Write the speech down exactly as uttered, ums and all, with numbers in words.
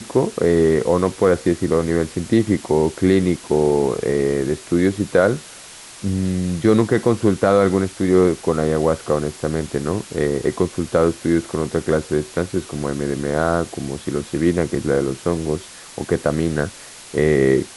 eh, o no por así decirlo, a nivel científico, clínico, eh, de estudios y tal, mm, yo nunca he consultado algún estudio con ayahuasca, honestamente, ¿no? Eh, he consultado estudios con otra clase de sustancias como M D M A, como psilocibina, que es la de los hongos, o ketamina, eh,